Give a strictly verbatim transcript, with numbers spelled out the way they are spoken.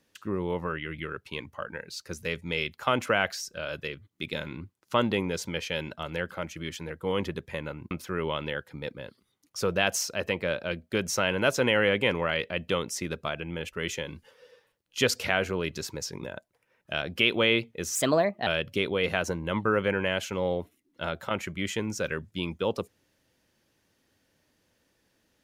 screw over your European partners because they've made contracts, uh, they've begun funding this mission on their contribution. They're going to depend on them through on their commitment. So that's, I think, a, a good sign. And that's an area, again, where I, I don't see the Biden administration just casually dismissing that. Uh, Gateway is similar. Uh, Gateway has a number of international uh, contributions that are being built up.